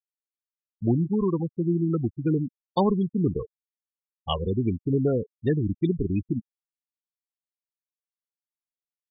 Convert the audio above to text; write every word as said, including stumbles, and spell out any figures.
മുൻകൂർ ഉടമസ്ഥതയിലുള്ള ബുക്കുകളും അവർ വിൽക്കുന്നുണ്ടോ? അവരത് വിൽക്കുമെന്ന് ഞാൻ ഒരിക്കലും പ്രതീക്ഷിച്ചില്ല.